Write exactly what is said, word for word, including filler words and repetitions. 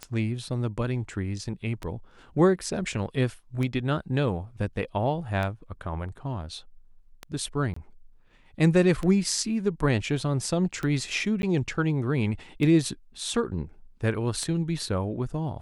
leaves on the budding trees in April were exceptional if we did not know that they all have a common cause, the spring, and that if we see the branches on some trees shooting and turning green, it is certain that it will soon be so with all.